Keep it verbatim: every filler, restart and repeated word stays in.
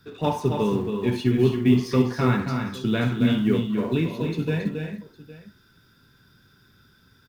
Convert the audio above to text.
possible if you would be so kind to lend me your trolley for today?